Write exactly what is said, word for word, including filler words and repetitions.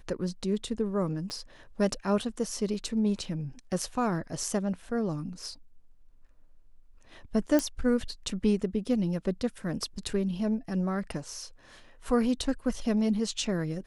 that was due to the Romans went out of the city to meet him as far as seven furlongs. But this proved to be the beginning of a difference between him and Marcus, for he took with him in his chariot